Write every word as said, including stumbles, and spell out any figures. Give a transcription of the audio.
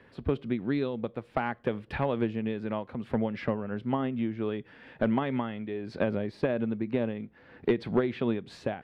supposed to be real, but the fact of television is it all comes from one showrunner's mind usually, and my mind is, as I said in the beginning, it's racially obsessed.